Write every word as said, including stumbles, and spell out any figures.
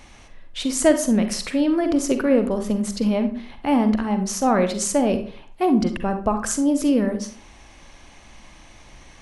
She said some extremely disagreeable things to him, and, I am sorry to say, ended by boxing his ears.